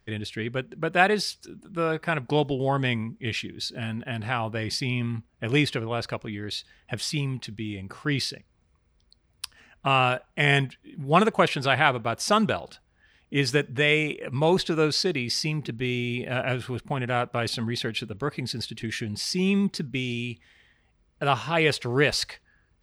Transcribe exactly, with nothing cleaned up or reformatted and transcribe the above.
industry, but but that is the kind of global warming issues and and how they seem, at least over the last couple of years, have seemed to be increasing. Uh, and one of the questions I have about Sunbelt is that they, most of those cities seem to be, uh, as was pointed out by some research at the Brookings Institution, seem to be the highest risk